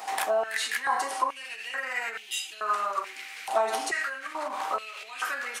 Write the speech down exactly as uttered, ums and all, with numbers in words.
Uh, și din acest punct de vedere, uh, aș zice că nu uh, o astfel de